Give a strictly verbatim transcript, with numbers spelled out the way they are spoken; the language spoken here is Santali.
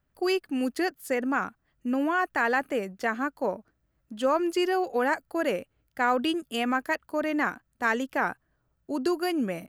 ᱠᱩᱭᱤᱠ ᱢᱩᱪᱟᱹᱫ ᱥᱮᱨᱢᱟ ᱱᱚᱣᱟ ᱛᱟᱞᱟᱛᱮ ᱡᱟᱦᱟᱸ ᱠᱚ ᱡᱚᱢᱡᱤᱨᱟᱹᱣ ᱚᱲᱟᱜ ᱠᱚᱨᱮ ᱠᱟᱹᱣᱰᱤᱧ ᱮᱢ ᱟᱠᱟᱫ ᱠᱚ ᱨᱮᱱᱟᱜ ᱛᱟᱹᱞᱤᱠᱟ ᱩᱫᱩᱜᱟᱹᱧ ᱢᱮ ᱾